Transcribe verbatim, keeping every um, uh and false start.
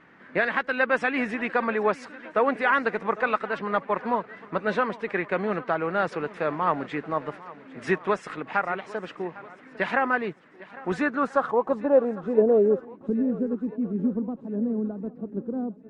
يعني حتى اللي لاباس عليه يزيد يكمل يوسخ. تو انت عندك تبارك الله قداش من ابورتمون، ما تنجمش تكري كاميون بتاع الناس ولا تفاهم معاهم وتجي تنظف تزيد توسخ البحر على حساب شكون؟ انت حرام عليه. وزيد له سخ وقت الدراري الجيل هنا خليه زاد كيف كيف يجوا في البطحه لهنا واللعبات تحط الكراب